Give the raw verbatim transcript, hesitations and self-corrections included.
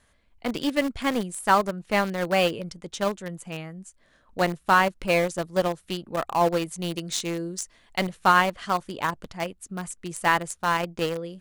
and even pennies seldom found their way into the children's hands, when five pairs of little feet were always needing shoes, and five healthy appetites must be satisfied daily.